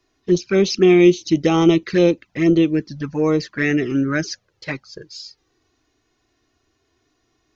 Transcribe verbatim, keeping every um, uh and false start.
His first marriage to Donna Cook ended with a divorce granted in Rusk, Texas.